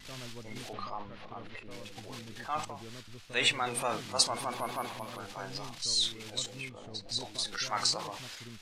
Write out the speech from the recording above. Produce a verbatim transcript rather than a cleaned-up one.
Programm welche man, was man von von von von von fallen Sachen. Das ist so ein bisschen Geschmackssache.